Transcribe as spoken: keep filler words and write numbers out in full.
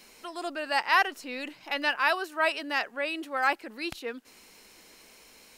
A little bit of that attitude, and that I was right in that range where I could reach him.